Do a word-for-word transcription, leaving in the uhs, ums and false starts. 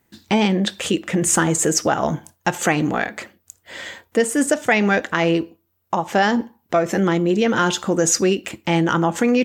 and keep concise as well, a framework. This is a framework I offer both in my Medium article this week, and I'm offering you